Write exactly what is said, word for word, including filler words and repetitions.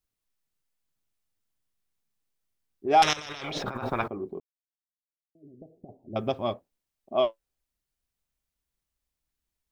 لا لا لا لا، مش خد احسن لاعب في البطوله. الهداف اه اه